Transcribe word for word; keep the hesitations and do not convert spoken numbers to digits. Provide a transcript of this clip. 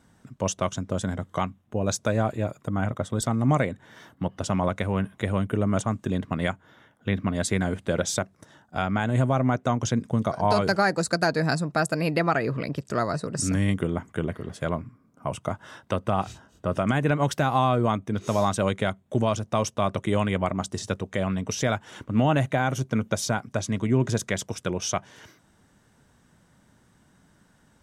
postauksen toisen ehdokkaan puolesta ja, ja tämä ehdokas oli Sanna Marin, mutta samalla kehuin, kehuin kyllä myös Antti Lindtmania, Lindtmania siinä yhteydessä. Ää, mä en ole ihan varma, että onko se kuinka A Y... Totta kai, koska täytyyhän sun päästä niihin demarijuhliinkin tulevaisuudessa. Niin, kyllä, kyllä, kyllä. Siellä on hauskaa. Tota, tota, mä en tiedä, onko tämä A Y-Antti nyt tavallaan se oikea kuvaus, että taustaa toki on ja varmasti sitä tukea on niin kuin siellä. Mutta mua on ehkä ärsyttänyt tässä, tässä niin kuin julkisessa keskustelussa